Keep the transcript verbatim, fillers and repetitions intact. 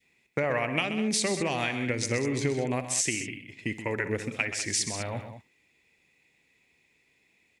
"There are none so blind as those who will not see," he quoted with an icy smile.